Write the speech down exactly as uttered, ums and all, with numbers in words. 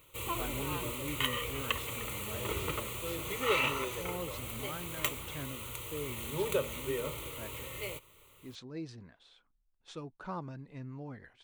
by one of the leading jurists in the United States. The cause of nine out of ten of the failures is laziness, so common in lawyers.